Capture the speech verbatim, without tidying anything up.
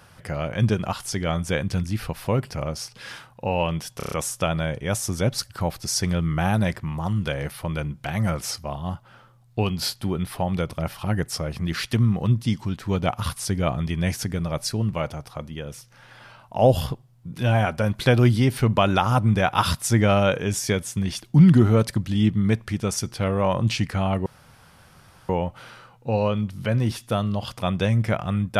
Ende den achtzigern sehr intensiv verfolgt hast und dass deine erste selbst gekaufte Single Manic Monday von den Bangles war und du in Form der drei Fragezeichen die Stimmen und die Kultur der achtziger an die nächste Generation weiter tradierst. Auch naja, dein Plädoyer für Balladen der achtziger ist jetzt nicht ungehört geblieben mit Peter Cetera und Chicago. Und wenn ich dann noch dran denke an